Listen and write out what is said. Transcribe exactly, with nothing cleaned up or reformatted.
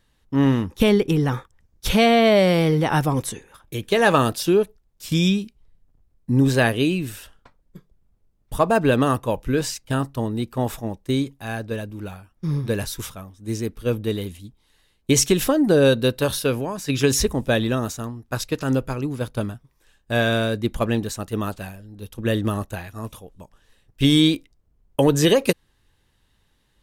Mm. Quel élan, quelle aventure. Et quelle aventure qui nous arrive probablement encore plus quand on est confronté à de la douleur, mm. de la souffrance, des épreuves de la vie. Et ce qui est le fun de, de te recevoir, c'est que je le sais qu'on peut aller là ensemble parce que tu en as parlé ouvertement. Euh, des problèmes de santé mentale, de troubles alimentaires, entre autres. Bon. Puis, on dirait que